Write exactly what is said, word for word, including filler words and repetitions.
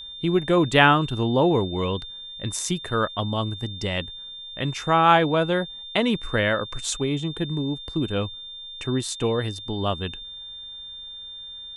He would go down to the lower world and seek her among the dead, and try whether any prayer or persuasion could move Pluto to restore his beloved.